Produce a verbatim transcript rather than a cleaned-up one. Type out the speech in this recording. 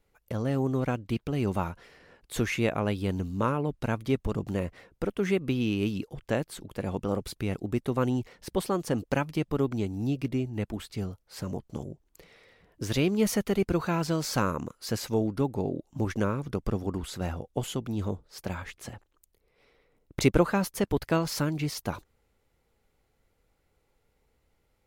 Eleonora Diplejová, což je ale jen málo pravděpodobné, protože by ji její otec, u kterého byl Robespierre ubytovaný, s poslancem pravděpodobně nikdy nepustil samotnou. Zřejmě se tedy procházel sám se svou dogou, možná v doprovodu svého osobního strážce. Při procházce potkal Saint-Juste.